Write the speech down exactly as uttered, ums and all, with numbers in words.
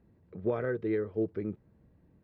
what are they hoping